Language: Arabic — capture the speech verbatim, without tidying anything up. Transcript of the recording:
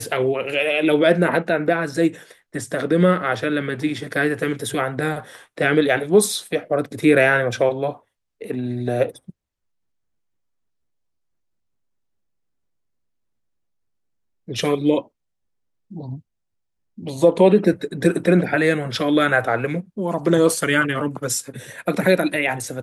او غ- لو بعدنا حتى عن بيعها، ازاي تستخدمها عشان لما تيجي شركه عايزه تعمل تسويق عندها تعمل. يعني بص، في حوارات كتيره يعني ما شاء الله. ال... ان شاء الله. بالظبط، هو ده الت- الترند حاليا، وان شاء الله انا هتعلمه وربنا ييسر يعني يا رب. بس اكتر حاجه اتعل- يعني استفدت